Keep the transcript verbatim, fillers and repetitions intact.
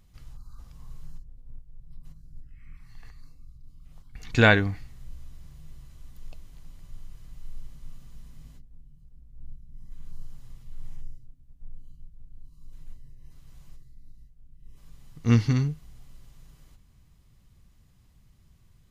Claro, ujú,